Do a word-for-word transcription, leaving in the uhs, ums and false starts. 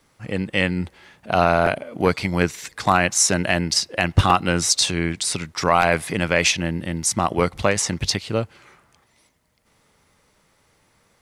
in in uh, working with clients and, and and partners to sort of drive innovation in, in smart workplace in particular?